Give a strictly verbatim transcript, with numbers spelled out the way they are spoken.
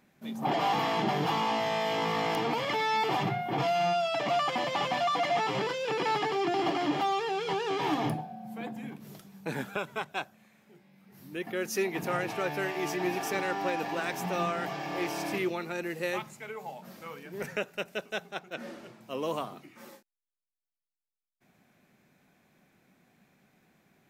Fred too. Nick Gertson, guitar instructor, Easy Music Center, playing the Black Star H T one hundred head. Aloha.